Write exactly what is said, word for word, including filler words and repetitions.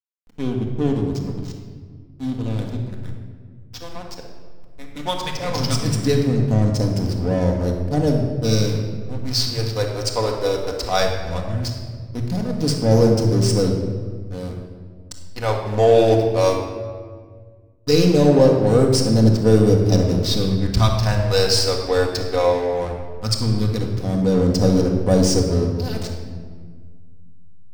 filled with photos, evil eyes. So not to, we want to be telling it's, it's different content as well. Like kind of the what we see as like let's call it the the Tide Wonders. They kind of just fall into this like uh, you know mold of they know what works and then it's very repetitive. So your top ten lists of where to go, or let's go look at a combo and tell you the price of it.